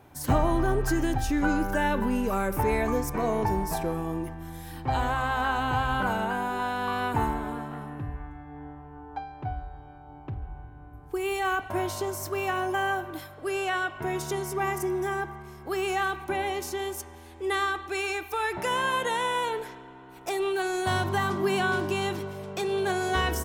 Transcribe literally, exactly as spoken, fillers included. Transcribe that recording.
Hold on to the truth that we are fearless, bold and strong. Ah, we are precious, we are loved, we are precious, rising up. We are precious, not be forgotten. In the love that we all give, in the lives